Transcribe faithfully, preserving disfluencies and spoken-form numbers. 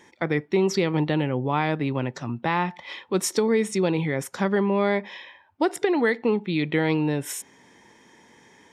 Are there things we haven't done in a while that you want to come back? What stories do you want to hear us cover more? What's been working for you during this